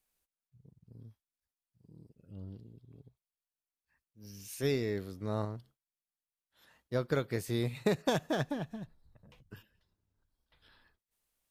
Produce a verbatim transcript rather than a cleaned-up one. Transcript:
Mm, sí, pues no. Yo creo que sí.